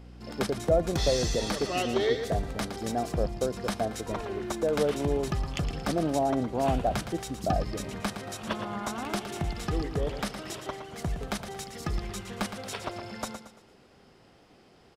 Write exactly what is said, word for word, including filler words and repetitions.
With a dozen players getting fifty-one suspensions, the amount for a first offense against the steroid rules, and then Ryan Braun got fifty-five games. Here we go.